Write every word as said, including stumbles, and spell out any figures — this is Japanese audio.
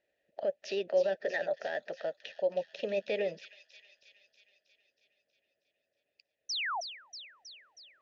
こっち語学なのかとか結構もう決めてるんです。